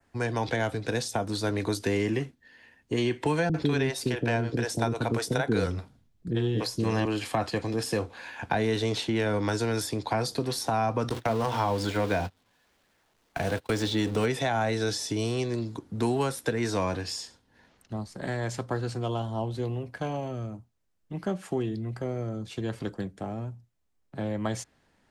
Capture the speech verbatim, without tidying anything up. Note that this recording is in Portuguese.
O meu irmão pegava emprestado dos amigos dele. E aí, porventura, Sim, esse que sim, ele pegava pegava emprestado emprestado acabou acabou estragando. estragando. Você não Isso. lembra de fato o que aconteceu. Aí a gente ia mais ou menos assim, quase todo sábado pra Lan House jogar. Aí era coisa de dois reais assim, em duas, três horas. Nossa, é, essa parte assim da Lan House eu nunca, nunca fui, nunca cheguei a frequentar. É, mas